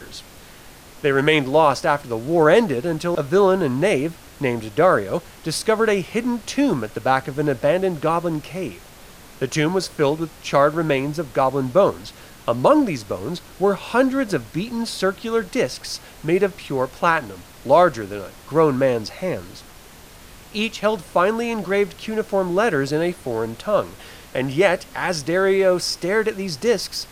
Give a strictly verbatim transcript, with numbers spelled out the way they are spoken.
They remained lost after the war ended until a villain and knave named Dario discovered a hidden tomb at the back of an abandoned goblin cave. The tomb was filled with charred remains of goblin bones. Among these bones were hundreds of beaten circular discs made of pure platinum, larger than a grown man's hands. Each held finely engraved cuneiform letters in a foreign tongue, and yet, as Dario stared at these discs,